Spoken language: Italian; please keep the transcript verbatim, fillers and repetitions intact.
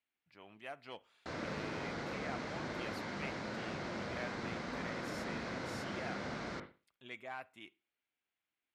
Un viaggio eh, che ha molti aspetti di grande interesse, sia legati